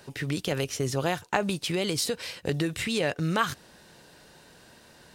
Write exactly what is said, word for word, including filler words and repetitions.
au public avec ses horaires habituels et ce depuis mars.